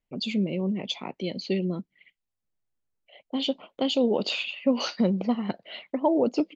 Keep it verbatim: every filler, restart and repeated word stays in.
就是没有奶茶店，所以呢，但是但是我就是又很懒，然后我就